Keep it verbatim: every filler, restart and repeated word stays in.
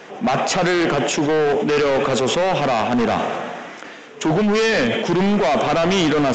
마차를 갖추고 내려가소서 하라 하니라. 조금 후에 구름과 바람이 일어나서